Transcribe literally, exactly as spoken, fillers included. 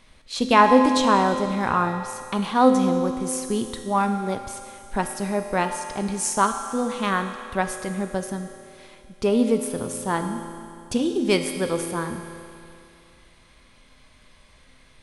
She gathered the child in her arms and held him with his sweet, warm lips pressed to her breast and his soft little hand thrust in her bosom. David's little son, David's little son.